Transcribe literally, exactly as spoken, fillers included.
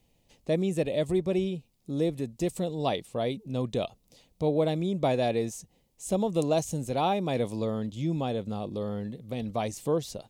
That means that everybody lived a different life, right? No duh. But what I mean by that is some of the lessons that I might have learned, you might have not learned, and vice versa.